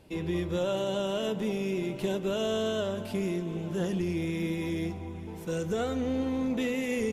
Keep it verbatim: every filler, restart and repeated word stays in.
ببابك باك ذليل فذنبي